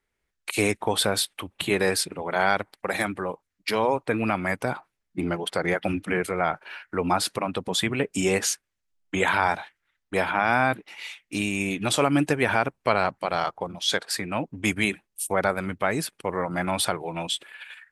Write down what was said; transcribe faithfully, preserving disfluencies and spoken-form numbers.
qué cosas tú quieres lograr. Por ejemplo, yo tengo una meta y me gustaría cumplirla lo más pronto posible y es viajar. Viajar y no solamente viajar para, para conocer, sino vivir fuera de mi país por lo menos algunos